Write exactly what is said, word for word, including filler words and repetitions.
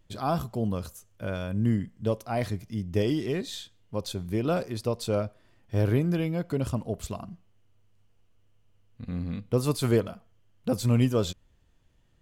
is aangekondigd uh, nu dat eigenlijk het idee is, wat ze willen, is dat ze herinneringen kunnen gaan opslaan. Mm-hmm. Dat is wat ze willen. Dat is nog niet wat ze